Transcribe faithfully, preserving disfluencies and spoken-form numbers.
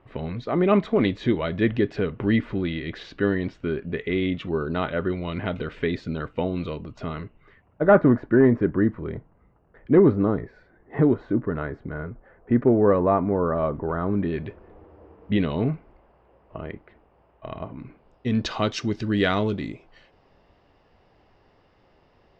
phones. I mean, I'm twenty-two. I did get to briefly experience the, the age where not everyone had their face in their phones all the time. I got to experience it briefly, and it was nice. It was super nice, man. People were a lot more uh, grounded, you know, like um, in touch with reality.